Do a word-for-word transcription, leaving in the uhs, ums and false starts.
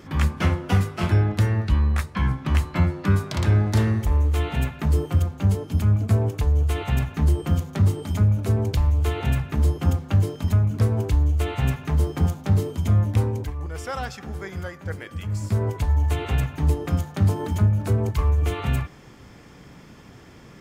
Bună seara și bun venit la Internetix!